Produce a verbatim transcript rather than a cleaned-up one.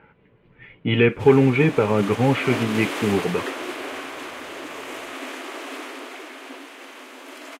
Il est prolongé par un grand cheviller courbe.